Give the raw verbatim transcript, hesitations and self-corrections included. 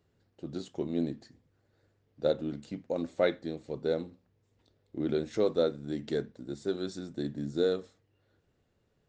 to this community, that we'll keep on fighting for them. We'll ensure that they get the services they deserve.